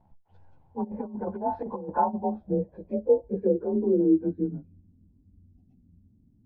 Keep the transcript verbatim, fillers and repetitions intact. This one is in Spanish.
Un ejemplo clásico de campos de este tipo es el campo gravitacional.